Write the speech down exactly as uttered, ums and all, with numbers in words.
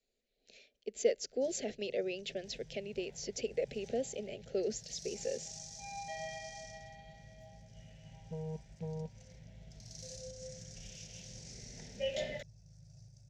It said schools have made arrangements for candidates to take their papers in enclosed spaces.